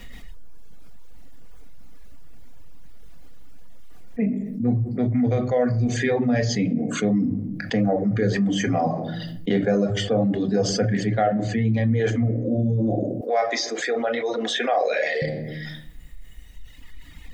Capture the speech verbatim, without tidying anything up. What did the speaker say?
Sim, do, do que me recordo do filme é assim, o filme tem algum peso emocional e aquela questão do, dele se sacrificar no fim é mesmo o, o ápice do filme a nível emocional. É,